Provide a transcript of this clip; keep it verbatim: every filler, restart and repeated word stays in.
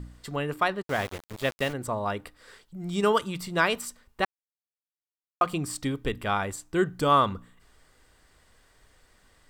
She wanted to fight the dragon. And Jeff Dennon's all like, you know what, you two knights? That's fucking stupid, guys. They're dumb.